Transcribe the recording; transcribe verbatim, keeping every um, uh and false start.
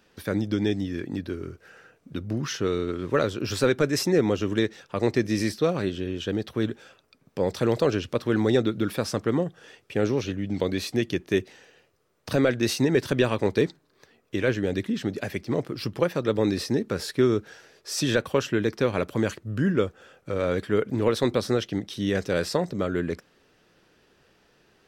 Faire ni de nez ni, ni de, de bouche. Euh, voilà, je ne savais pas dessiner. Moi, je voulais raconter des histoires et j'ai jamais trouvé... Le... Pendant très longtemps, je n'ai pas trouvé le moyen de, de le faire simplement. Puis un jour, j'ai lu une bande dessinée qui était très mal dessinée, mais très bien racontée. Et là, j'ai eu un déclic. Je me dis, ah, effectivement, on peut, je pourrais faire de la bande dessinée parce que si j'accroche le lecteur à la première bulle, euh, avec le, une relation de personnage qui, qui est intéressante, ben le lecteur